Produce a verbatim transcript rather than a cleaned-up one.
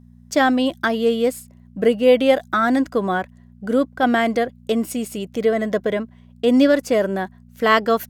Chami I A S, brigadier Anand Kumar, group commander N C C Thiruvananthapuram എന്നിവർ ചേർന്ന് flag off